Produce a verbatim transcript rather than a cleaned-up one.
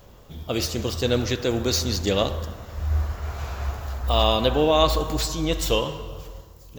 a vy s tím prostě nemůžete vůbec nic dělat, a nebo vás opustí něco,